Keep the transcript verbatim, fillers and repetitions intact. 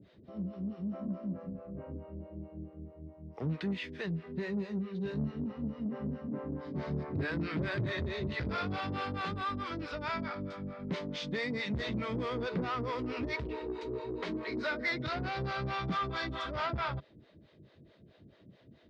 Und ich bin denn wenn ich ansag, steh nicht nur da und nick. Ich sag, ich glaube, ich war